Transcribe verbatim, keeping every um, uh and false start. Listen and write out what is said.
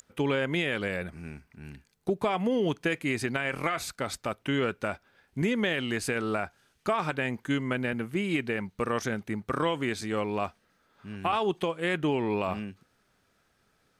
tulee mieleen. Mm, mm. Kuka muu tekisi näin raskasta työtä nimellisellä kaksikymmentäviisi prosentin provisiolla, mm. autoedulla, mm.